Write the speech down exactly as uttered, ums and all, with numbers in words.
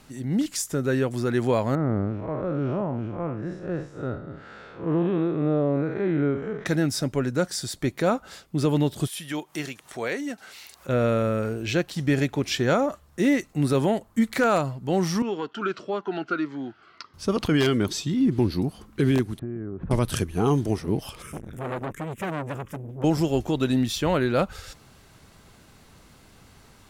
mixte d'ailleurs, vous allez voir. Hein. Le Canadian Saint-Paul et Dax S P K. Nous avons notre studio Eric Pouey, euh, Jackie Bérécochea et nous avons Uka. Bonjour tous les trois, comment allez-vous ? Ça va très bien, merci, bonjour. Eh bien écoutez, ça va très bien, bonjour. Voilà, donc Uka, on dira peut-être bonjour au cours de l'émission, elle est là.